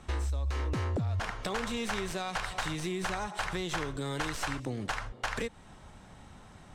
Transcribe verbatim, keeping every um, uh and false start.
só colocado. Então desliza, desliza, vem jogando esse bunda.